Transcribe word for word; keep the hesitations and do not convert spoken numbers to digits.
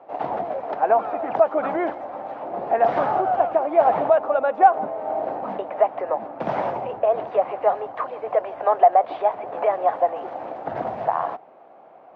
Alors c'était pas qu'au début, elle a fait toute sa carrière à combattre la magia? Exactement. C'est elle qui a fait fermer tous les établissements de la magia ces dix dernières années. Ça...